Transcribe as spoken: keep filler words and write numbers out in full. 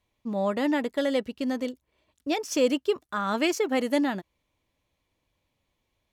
Modern അടുക്കള ലഭിക്കുന്നതിൽ ഞാൻ ശരിക്കും ആവേശഭരിതനാണ്.